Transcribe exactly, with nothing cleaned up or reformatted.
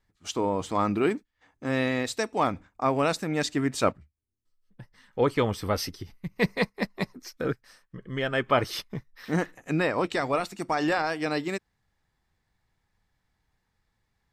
στο, στο Android. Ε, step one. Αγοράστε μια συσκευή της Apple. Όχι όμως τη βασική. Μία να υπάρχει. Ναι, όχι, okay, αγοράστε και παλιά για να γίνει